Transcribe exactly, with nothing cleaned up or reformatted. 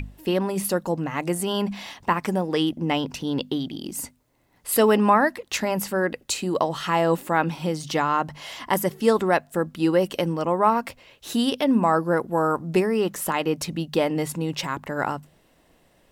Family Circle magazine back in the late nineteen eighties. So when Mark transferred to Ohio from his job as a field rep for Buick in Little Rock, he and Margaret were very excited to begin this new chapter of